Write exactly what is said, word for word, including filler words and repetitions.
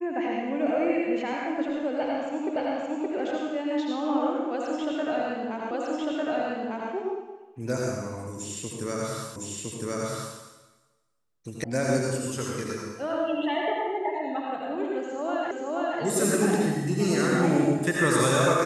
باحبه له أوي، مش عارفة أنت شُفته والّا لأ، بس ممكن لأ، بس ممكن تبقى شُفته يعني عشان هو معروف، واسمه Shutter Island عارفه اسمه Shutter Island عارفه؟ لأ ما أعرفوش، شُفت بقى شُفت بقى لأ بجد ما شُفتوش قبل كده. هو مش مش عايزة أحرق لك عشان ما أحرقهوش، بس هو بس هو بُصّي أنتِ الفكرة ممكن تدّيني عنه فكرة صغيرة